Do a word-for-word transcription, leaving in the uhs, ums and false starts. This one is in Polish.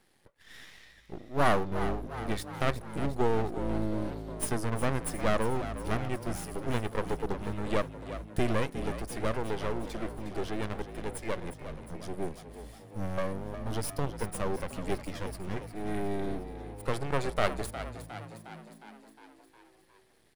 Wow, no wiesz, tak długo y, sezonowane cygaro, dla mnie to jest w ogóle nieprawdopodobne. No ja tyle, ile to cygaro leżało u Ciebie w pomidorze, ja nawet tyle cygar nie wkładam, także wiesz. Y, może stąd ten cały taki wielki szacunek. Y, w każdym razie tak, gdzieś tak, gdzieś tak, gdzieś tak.